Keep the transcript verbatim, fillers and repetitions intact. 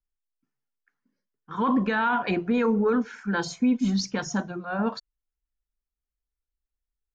Hrothgar et Beowulf la suivent jusqu'à sa demeure.